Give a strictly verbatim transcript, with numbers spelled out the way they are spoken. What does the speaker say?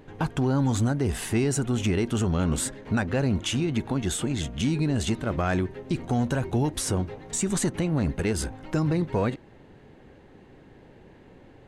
Atuamos na defesa dos direitos humanos, na garantia de condições dignas de trabalho e contra a corrupção. Se você tem uma empresa, também pode